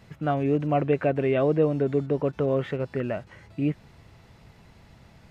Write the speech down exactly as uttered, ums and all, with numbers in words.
ನಾವು ಯೂಸ್ ಮಾಡಬೇಕಾದ್ರೆ ಯಾವುದೇ ಒಂದು ದುಡ್ಡು ಕೊಟ್ಟು ಅವಶ್ಯಕತೆ ಇಲ್ಲ. ಈ